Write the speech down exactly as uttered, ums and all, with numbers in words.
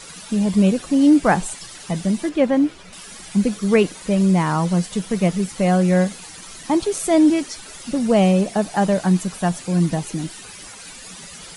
He had made a clean breast, had been forgiven, and the great thing now was to forget his failure and to send it the way of other unsuccessful investments.